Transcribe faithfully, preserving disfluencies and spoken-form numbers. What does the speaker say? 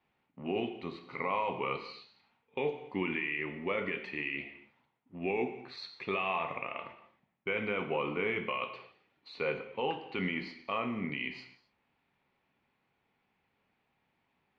vultus gravis, oculi vegeti, vox clara, bene volebat, sed ultimis annis